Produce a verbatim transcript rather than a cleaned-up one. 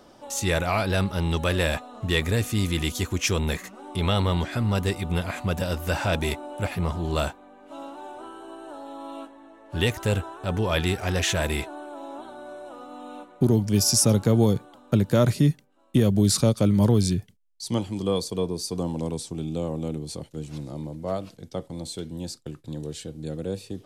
Сиар А'лям ан-Нубаля, биографии великих ученых, имама Мухаммада ибн Ахмада ад-Дахаби, рахимахуллах. Лектор Абу Али Аль-Ашари. Урок двести сороковой. Аль-Кархи и Абу Исхак Аль-Марози. Итак, у нас сегодня несколько небольших биографий